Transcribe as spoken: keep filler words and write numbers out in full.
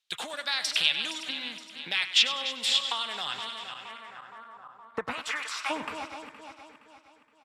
The quarterbacks, Cam Newton, Mac Jones, on and on. The Patriots stink.